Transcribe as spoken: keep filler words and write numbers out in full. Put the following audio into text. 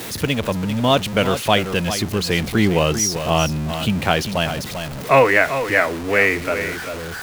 He's putting up a much better fight than a Super Saiyan three was on King Kai's planet. Oh yeah, oh yeah, way better.